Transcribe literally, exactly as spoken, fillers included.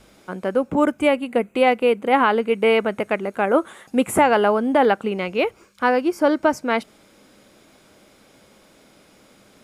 ಅಂಥದ್ದು ಪೂರ್ತಿಯಾಗಿ ಗಟ್ಟಿಯಾಗಿ ಇದ್ದರೆ ಆಲೂಗೆಡ್ಡೆ ಮತ್ತು ಕಡಲೆಕಾಳು ಮಿಕ್ಸ್ ಆಗಲ್ಲ, ಒಂದಲ್ಲ ಕ್ಲೀನಾಗಿ. ಹಾಗಾಗಿ ಸ್ವಲ್ಪ ಸ್ಮ್ಯಾಶ್